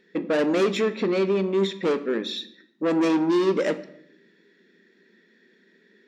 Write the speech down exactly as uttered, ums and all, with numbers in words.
by major Canadian newspapers when they need a